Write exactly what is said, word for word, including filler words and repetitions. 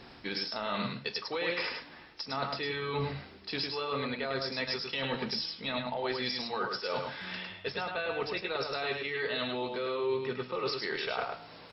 Because um, it's quick, it's not too too slow. I mean, the Galaxy Nexus camera can, you know, always use some work, so it's not bad. We'll take it outside here and we'll go give the photosphere a shot.